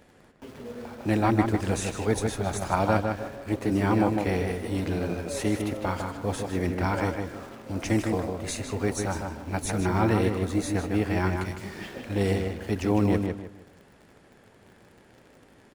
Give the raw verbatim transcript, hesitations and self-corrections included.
Nell'ambito della sicurezza sulla strada riteniamo che il Safety Park possa diventare un centro di sicurezza nazionale e così servire anche le regioni